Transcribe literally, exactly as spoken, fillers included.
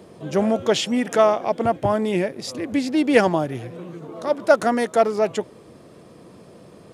जम्मू कश्मीर का अपना पानी है, इसलिए बिजली भी हमारी है। कब तक हमें कर्जा चुक